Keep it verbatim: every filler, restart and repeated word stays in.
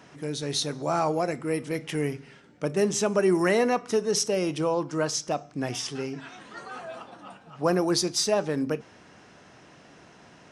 because I said, wow, what a great victory. But then somebody ran up to the stage all dressed up nicely when it was at seven. But